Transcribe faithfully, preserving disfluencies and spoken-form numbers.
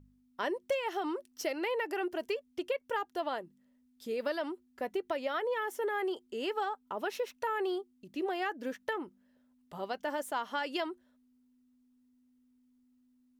अन्ते अहं चेन्नैनगरं प्रति टिकेट् प्राप्तवान्, केवलं कतिपयानि आसनानि एव अवशिष्टानि इति मया दृष्टम्। भवतः साहाय्यं